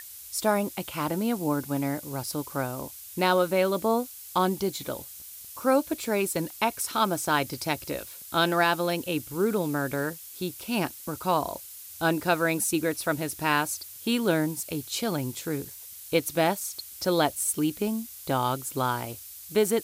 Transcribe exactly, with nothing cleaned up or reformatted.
starring Academy Award winner Russell Crowe. Now available on digital. Crowe portrays an ex-homicide detective, unraveling a brutal murder he can't recall. Uncovering secrets from his past, he learns a chilling truth. It's best to let sleeping dogs lie. Visit